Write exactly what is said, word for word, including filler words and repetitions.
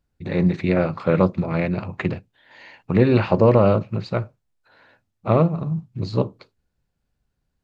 لأن فيها خيرات معينة أو كده. وليه الحضارة نفسها. اه اه بالظبط.